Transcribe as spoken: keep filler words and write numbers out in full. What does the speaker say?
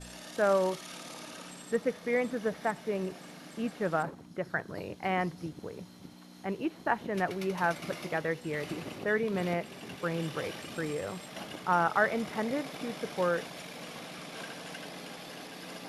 So this experience is affecting each of us differently and deeply. And each session that we have put together here, these thirty minute brain breaks for you, uh, are intended to support